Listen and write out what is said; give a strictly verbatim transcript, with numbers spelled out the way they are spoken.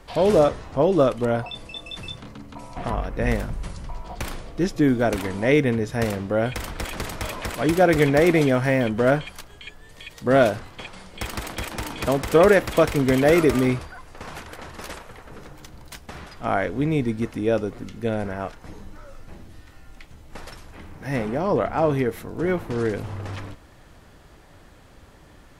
Hold up. Hold up, bruh. Aw, oh, damn. This dude got a grenade in his hand, bruh. Why you got a grenade in your hand, bruh? Bruh. Don't throw that fucking grenade at me. Alright, we need to get the other gun out. Man, y'all are out here for real, for real.